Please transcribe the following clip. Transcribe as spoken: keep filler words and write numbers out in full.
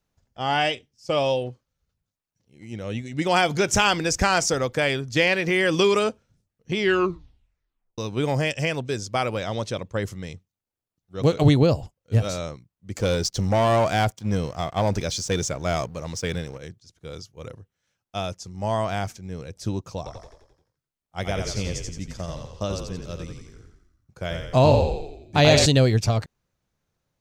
All right, so you know you, we gonna have a good time in this concert, okay? Janet here, Luda here. Look, we're gonna ha handle business. By the way, I want y'all to pray for me. Real well, we will, yes. Um, because tomorrow afternoon, I, I don't think I should say this out loud, but I'm gonna say it anyway, just because whatever. Uh, tomorrow afternoon at two o'clock, I got, I got a chance, chance to become husband of the year. Okay. Oh, I actually know what you're talking.